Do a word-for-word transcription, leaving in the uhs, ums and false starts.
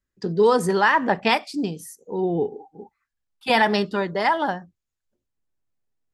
Do doze lá, da Katniss, o, o- que era mentor dela?